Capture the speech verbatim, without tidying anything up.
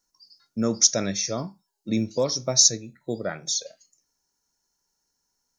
No obstant això, l'impost va seguir cobrant-se.